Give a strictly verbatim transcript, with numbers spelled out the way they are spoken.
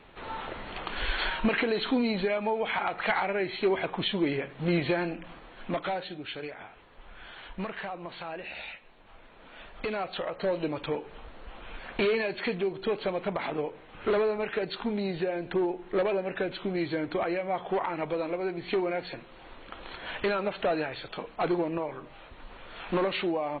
marka la isku miisaamo waxa aad ka cararaysiyo waxa ku sugaya miisaan maqaasidu shariica marka masaalix inaad socoto dhimato iyo inaad iska joogto samata baxdo labada markaad isku miisaanto labada markaad isku miisaanto ayaama ku caana badan labada mid si wanaagsan inaad naftaada haysato adigoo nool noloshu waa